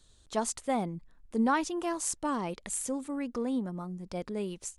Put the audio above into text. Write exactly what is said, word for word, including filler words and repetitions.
Just then the nightingale spied a silvery gleam among the dead leaves.